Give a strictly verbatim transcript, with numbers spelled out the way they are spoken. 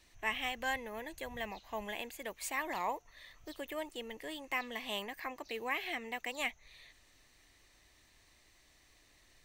Và hai bên nữa, nói chung là một thùng là em sẽ đục sáu lỗ. Quý cô chú anh chị mình cứ yên tâm là hàng nó không có bị quá hầm đâu cả nhà.